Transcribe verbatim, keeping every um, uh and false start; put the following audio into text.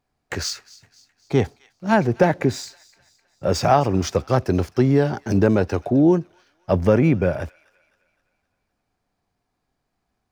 كيف؟ هذا تعكس أسعار المشتقات النفطية عندما تكون الضريبة